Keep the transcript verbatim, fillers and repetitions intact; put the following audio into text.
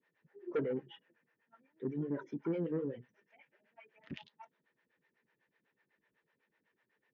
Collège de l'université de l'Ouest.